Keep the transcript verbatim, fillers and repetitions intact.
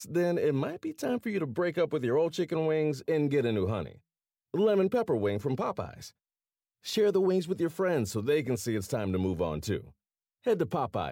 then it might be time for you to break up with your old chicken wings and get a new honey. Lemon pepper wing from Popeyes. Share the wings with your friends so they can see it's time to move on too. Head to Popeyes